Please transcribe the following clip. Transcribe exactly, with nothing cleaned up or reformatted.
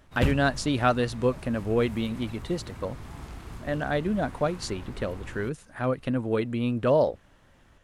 I do not see how this book can avoid being egotistical, and I do not quite see, to tell the truth, how it can avoid being dull.